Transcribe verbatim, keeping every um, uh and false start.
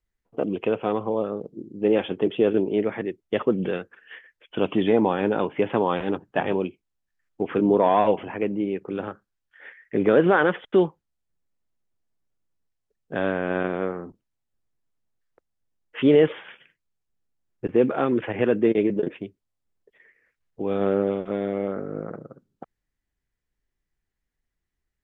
قبل كده، فاهمة؟ هو الدنيا عشان تمشي لازم ايه الواحد ياخد استراتيجية معينة أو سياسة معينة في التعامل وفي المراعاة وفي الحاجات دي كلها. الجواز بقى نفسه آه في ناس بتبقى مسهلة الدنيا جدا فيه، و